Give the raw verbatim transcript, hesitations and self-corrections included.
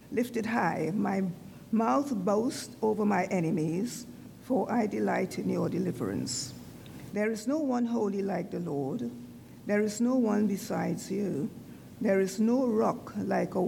lifted high. My mouth boasts over my enemies, for I delight in your deliverance. There is no one holy like the Lord. There is no one besides you. There is no rock like our